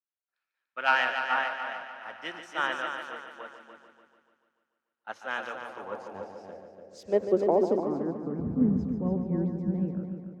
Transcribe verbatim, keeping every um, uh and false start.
But I, I, I didn't sign up for what's necessary. I signed up for what's necessary. Smith was also honored for his twelve years as mayor.